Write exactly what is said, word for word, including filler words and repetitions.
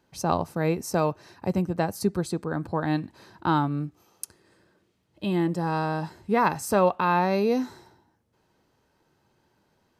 yourself, right? So I think that that's super, super important. Um, and uh, yeah, so I,